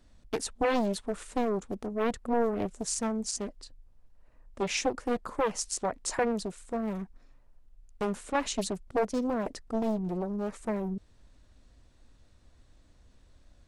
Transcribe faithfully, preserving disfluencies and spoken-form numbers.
Its waves were filled with the red glory of the sunset. They shook their crests like tongues of fire, and flashes of bloody light gleamed along their foam.